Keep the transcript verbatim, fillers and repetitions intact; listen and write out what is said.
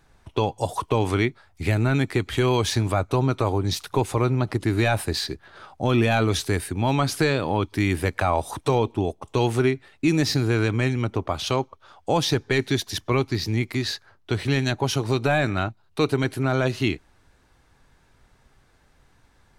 το Οκτώβρη για να είναι και πιο συμβατό με το αγωνιστικό φρόνημα και τη διάθεση. Όλοι άλλωστε θυμόμαστε ότι δεκαοκτώ του Οκτώβρη είναι συνδεδεμένοι με το Πασόκ ως επέτειος της πρώτης νίκης το χίλια εννιακόσια ογδόντα ένα, τότε με την αλλαγή.